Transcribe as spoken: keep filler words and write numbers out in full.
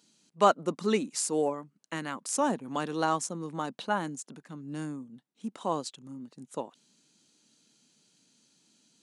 But the police, or an outsider, might allow some of my plans to become known. He paused a moment in thought.